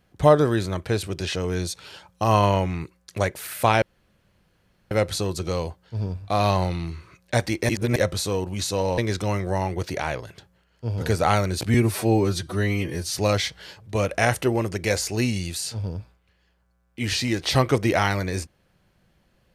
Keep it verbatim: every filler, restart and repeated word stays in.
part of the reason I'm pissed with the show is, um, like five episodes ago, mm-hmm. um, at the end of the episode, we saw something is going wrong with the island. Mm-hmm. Because the island is beautiful, it's green, it's lush. But after one of the guests leaves, mm-hmm. you see a chunk of the island is